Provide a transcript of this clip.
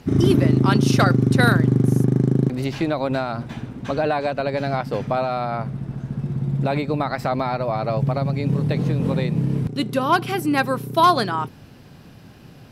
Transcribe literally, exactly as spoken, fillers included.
even on sharp turns. Desisyon ako na mag-alaga talaga ng aso para lagi ko makasama araw-araw para maging protection ko rin. The dog has never fallen off